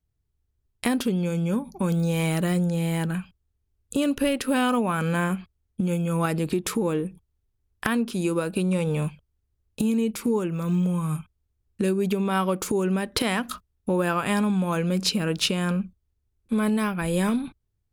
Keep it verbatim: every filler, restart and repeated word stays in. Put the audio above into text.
ento nyonyo onyere anyera. In pe itwero wana nyonyo wajo ki twol, an kiyuba ki nyonyo. In itwol mamwa. Lewic omako twol matek oweko en omol me cito cen. Manaka yam.